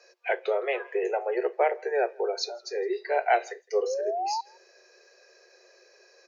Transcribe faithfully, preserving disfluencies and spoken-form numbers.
Actualmente, la mayor parte de la población se dedica al sector servicios.